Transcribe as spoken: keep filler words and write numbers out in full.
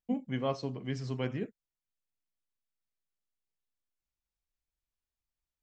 Du, Wie war's so, wie ist es so bei dir?